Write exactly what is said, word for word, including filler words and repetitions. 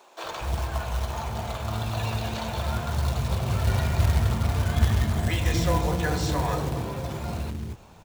huit décembre quinze cent un.